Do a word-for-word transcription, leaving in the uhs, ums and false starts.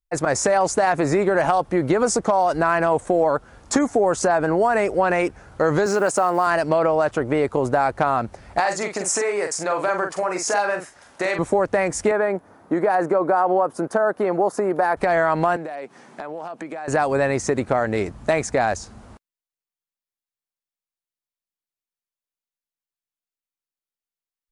As my sales staff is eager to help you, give us a call at nine oh four, two four seven, one eight one eight or visit us online at moto electric vehicles dot com. As you can see, it's November twenty-seventh, day before Thanksgiving. You guys go gobble up some turkey, and we'll see you back here on Monday, and we'll help you guys out with any city car need. Thanks, guys.